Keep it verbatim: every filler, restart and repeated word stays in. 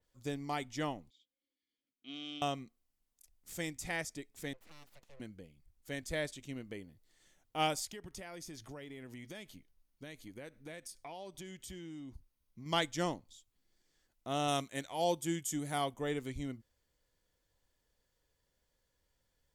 than Mike Jones. Mm. Um, fantastic, fantastic human being. Fantastic human being. Uh, Skipper Tally says, great interview. Thank you. Thank you. That That's all due to Mike Jones. Um, and all due to how great of a human